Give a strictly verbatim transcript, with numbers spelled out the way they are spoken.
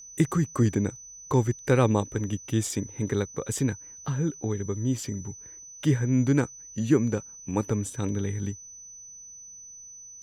ꯏꯀꯨꯏ ꯀꯨꯏꯗꯅ ꯀꯣꯕꯤꯗ ꯇꯔꯥꯃꯥꯄꯟꯒꯤ ꯀꯦꯁꯁꯤꯡ ꯍꯦꯟꯒꯠꯂꯛꯄ ꯑꯁꯤꯅ ꯑꯍꯜ ꯑꯣꯏꯔꯕ ꯃꯤꯁꯤꯡꯕꯨ ꯀꯤꯍꯟꯗꯨꯅ ꯌꯨꯝꯗ ꯃꯇꯝ ꯁꯥꯡꯅ ꯂꯩꯍꯜꯂꯤ꯫